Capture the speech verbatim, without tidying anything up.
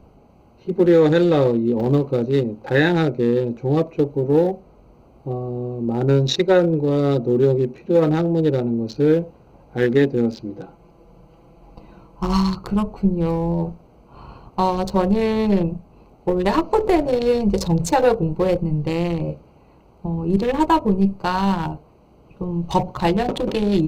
히브리어, 헬라어 이 언어까지 다양하게 종합적으로 어, 많은 시간과 노력이 필요한 학문이라는 것을 알게 되었습니다. 아, 그렇군요. 어, 저는 원래 학부 때는 이제 정치학을 공부했는데, 어, 일을 하다 보니까 좀 법 관련 쪽에